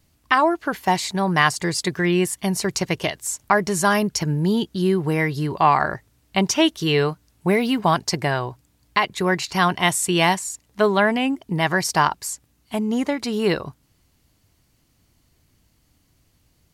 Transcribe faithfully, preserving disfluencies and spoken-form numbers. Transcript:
Our professional master's degrees and certificates are designed to meet you where you are and take you where you want to go. At Georgetown S C S, the learning never stops, and neither do you.